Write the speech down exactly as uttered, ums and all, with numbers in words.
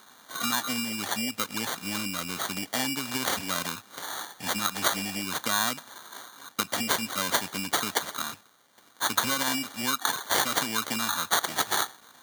not only with you, but with one another. For the end of this letter is not just unity with God, but peace and fellowship in the church of God. So to that end, work, start to work in our hearts, Jesus.